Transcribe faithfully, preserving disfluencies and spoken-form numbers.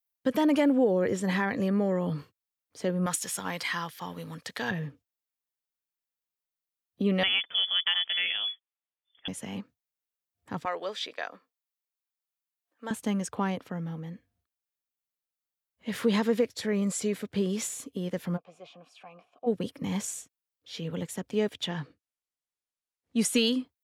But then again, war is inherently immoral, so we must decide how far we want to go. You know, I say. How far will she go? Mustang is quiet for a moment. If we have a victory and sue for peace, either from a position of strength or weakness, she will accept the overture. You see,